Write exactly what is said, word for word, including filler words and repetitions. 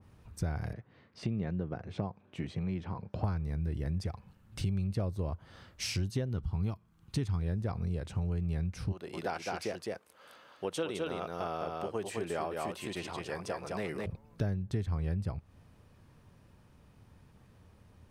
在新年的晚上举行了一场跨年的演讲，题名叫做《时间的朋友》。这场演讲呢，也成为年初的一大事件。我这里呢，呃、不会去聊具体这场演讲的内容，但这场演讲